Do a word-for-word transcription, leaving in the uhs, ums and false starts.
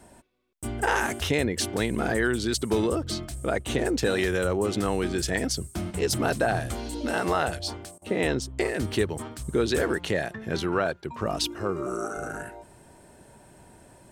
I can't explain my irresistible looks, but I can tell you that I wasn't always this handsome. It's my diet, nine lives, cans, and kibble, because every cat has a right to prosper.